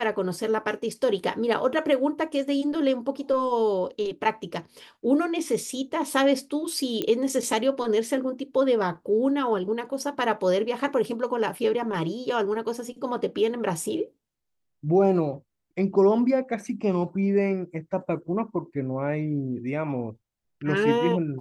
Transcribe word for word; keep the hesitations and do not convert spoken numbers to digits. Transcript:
para conocer la parte histórica. Mira, otra pregunta que es de índole un poquito eh, práctica. ¿Uno necesita, sabes tú, si es necesario ponerse algún tipo de vacuna o alguna cosa para poder viajar, por ejemplo, con la fiebre amarilla o alguna cosa así como te piden en Brasil? Bueno, en Colombia casi que no piden estas vacunas porque no hay, digamos, los sitios Ah, en,